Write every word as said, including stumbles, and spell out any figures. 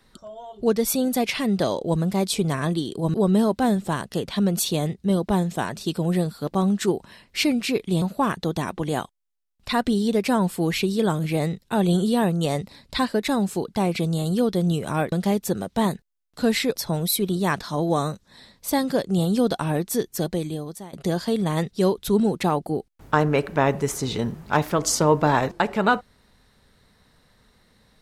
我的心在颤抖，我们该去哪里？我我没有办法给他们钱，没有办法提供任何帮助，甚至连话都打不了。塔比伊的丈夫是伊朗人，二零一二年，她和丈夫带着年幼的女儿，该怎么办？可是从叙利亚逃亡，三个年幼的儿子则被留在德黑兰，由祖母照顾。I make bad decision. I felt so bad. I cannot